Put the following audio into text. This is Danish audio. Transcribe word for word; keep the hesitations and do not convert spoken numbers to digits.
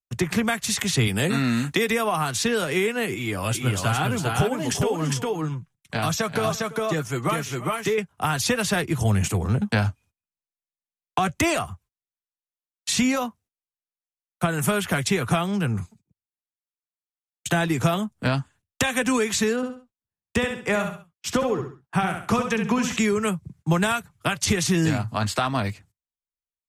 Det klimaktiske scene, ikke? Mm. Det er der, hvor han sidder inde i Osman Starte, på kroningsstolen, ja, og så gør, ja. så gør Jeffrey Rush, Jeffrey Rush det, og han sætter sig i kroningsstolen, ikke? Ja. Og der siger Colin Firths karakter, kongen, den snarlige konge, ja. Der kan du ikke sidde. Den er stol, har kun den gudsgivende monark ret til at sidde. Ja, og han stammer ikke.